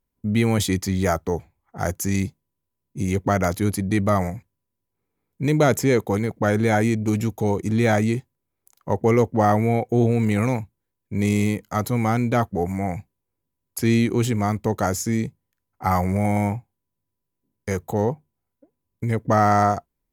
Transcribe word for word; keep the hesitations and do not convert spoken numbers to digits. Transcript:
bí wọ́n ṣe ti yàtọ̀ àti ìyípadà tí ó ti dé bá wọn. Nígbà tí ẹ̀kọ́ nípa ilé ayé dojúkọ ilé ayé, ọ̀pọ̀lọpọ̀ àwọn ohun mìíràn ni a tún máa ń dàpọ̀ mọ́ tí ó sì máa ń tọ́ka sí àwọn ẹ̀kọ́ nípa